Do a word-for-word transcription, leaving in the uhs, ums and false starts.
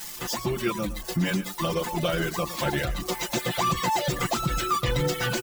Студиядан мен Лада Кудайбердов Мария.